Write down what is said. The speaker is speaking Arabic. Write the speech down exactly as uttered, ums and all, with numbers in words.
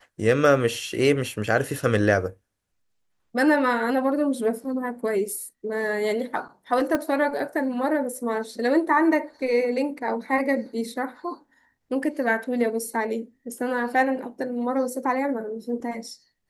يا اما مش ايه مش مش عارف يفهم اللعبة. ما انا ما انا برضو مش بفهمها كويس، ما يعني ح- حاولت اتفرج اكتر من مره بس ما اعرفش. لو انت عندك لينك او حاجه بيشرحها ممكن تبعتهولي ابص عليه، بس انا فعلا اكتر من مره بصيت عليها ما ما فهمتهاش.